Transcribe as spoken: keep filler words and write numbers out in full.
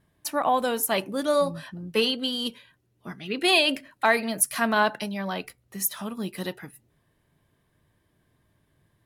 That's where all those like little mm-hmm. baby or maybe big arguments come up, and you're like, this totally could have prevented.